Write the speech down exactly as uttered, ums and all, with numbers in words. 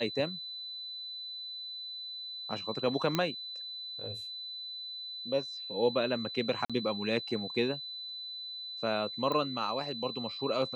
ايتام عشان خاطر ابوه كان ميت. ماشي. بس فهو بقى لما كبر حب يبقى ملاكم وكده، فاتمرن مع واحد برضو مشهور قوي في